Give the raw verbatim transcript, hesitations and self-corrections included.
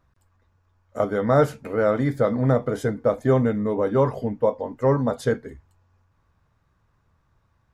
Además realizan una presentación en Nueva York junto a Control Machete.